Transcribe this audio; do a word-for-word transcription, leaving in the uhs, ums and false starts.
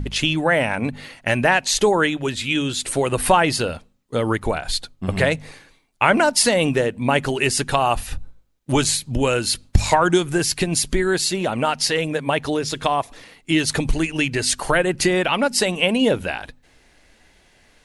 which he ran, and that story was used for the FISA uh, request. Okay, mm-hmm. I'm not saying that Michael Isikoff was was part of this conspiracy. I'm not saying that Michael Isikoff is completely discredited. I'm not saying any of that.